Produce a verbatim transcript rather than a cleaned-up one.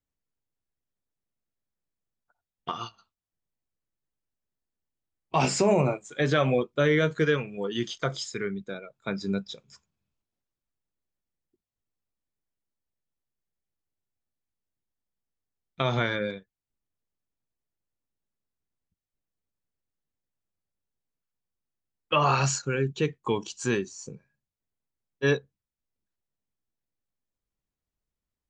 あ、あ、そうなんです。え、じゃあもう大学でももう雪かきするみたいな感じになっちゃうんですか？あ、はいはいはい。ああ、それ結構きついですね。え、